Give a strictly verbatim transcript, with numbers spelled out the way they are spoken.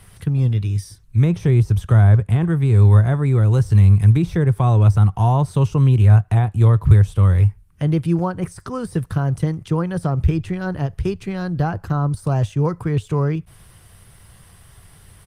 communities. Make sure you subscribe and review wherever you are listening, and be sure to follow us on all social media at Your Queer Story. And if you want exclusive content, join us on Patreon at patreon.com slash Your Queer Story.